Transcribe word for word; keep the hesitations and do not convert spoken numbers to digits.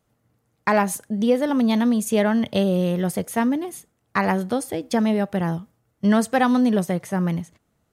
A las diez de la mañana me hicieron eh, los exámenes. A las doce ya me había operado. No esperamos ni los exámenes.